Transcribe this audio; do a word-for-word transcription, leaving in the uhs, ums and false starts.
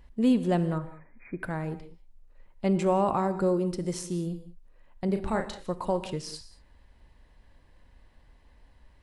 "Leave Lemnos," she cried, "and draw Argo into the sea, and depart for Colchis."